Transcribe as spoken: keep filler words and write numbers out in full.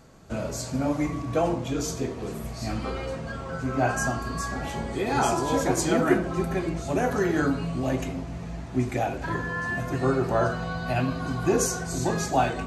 You know, we don't just stick with hamburger. We got something special. Yeah, well, chicken. So you can, you can, whatever you're liking, we've got it here at the Burger Bar. And this looks like